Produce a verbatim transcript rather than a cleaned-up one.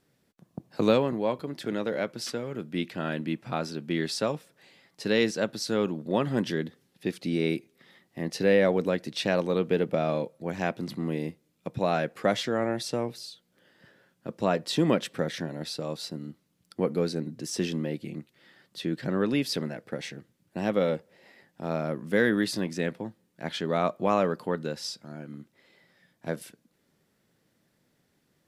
Hello and welcome to another episode of Be Kind, Be Positive, Be Yourself. Today is episode one hundred fifty-eight, and today I would like to chat a little bit about what happens when we apply pressure on ourselves, apply too much pressure on ourselves, and what goes into decision-making to kind of relieve some of that pressure. And I have a, a very recent example. Actually, while I record this, I'm, I've